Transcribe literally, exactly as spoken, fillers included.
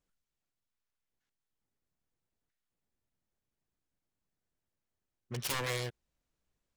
맨 처음에